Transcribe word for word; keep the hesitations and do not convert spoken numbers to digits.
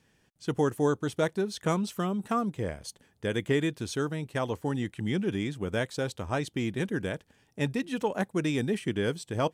Support for Perspectives comes from Comcast, dedicated to serving California communities with access to high-speed internet and digital equity initiatives to help